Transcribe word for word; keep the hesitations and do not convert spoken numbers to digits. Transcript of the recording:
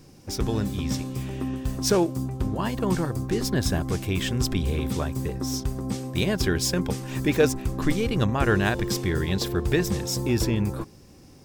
Accessible and easy. So why don't our business applications behave like this? The answer is simple, because creating a modern app experience for business is incredible.